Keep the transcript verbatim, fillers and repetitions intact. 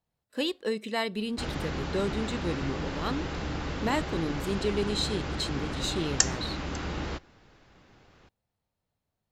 Kayıp Öyküler birinci kitabı dördüncü bölümü olan Melko'nun zincirlenişi içindeki şiirler.